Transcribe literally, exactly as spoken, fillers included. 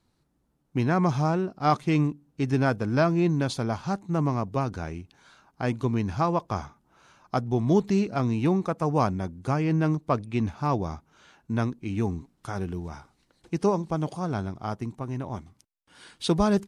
Minamahal, aking idinadalangin na sa lahat ng mga bagay ay guminhawa ka at bumuti ang iyong katawan na gaya ng pagginhawa ng iyong kaluluwa. Ito ang panukala ng ating Panginoon. Subalit